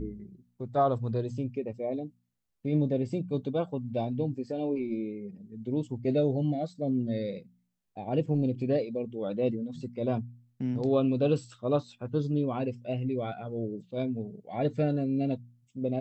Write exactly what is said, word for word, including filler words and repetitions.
كنت اعرف مدرسين كده فعلا. في مدرسين كنت باخد عندهم في ثانوي دروس وكده، وهم اصلا آه، عارفهم من ابتدائي برضو واعدادي ونفس الكلام. مم. هو المدرس خلاص حفظني وعارف اهلي وع- وفاهم وعارف انا ان انا بني